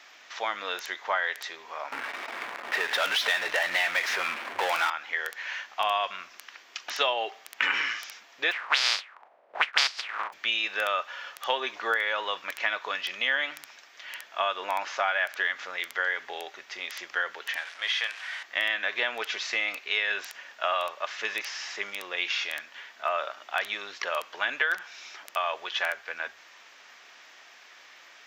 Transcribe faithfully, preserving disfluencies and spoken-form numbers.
formula is required to um, to, to understand the dynamics going on here. Um, so this would be the holy grail of mechanical engineering, uh, the long sought after infinitely variable, continuously variable transmission. And again, what you're seeing is uh, a physics simulation. Uh, I used uh, Blender, uh, which I've been a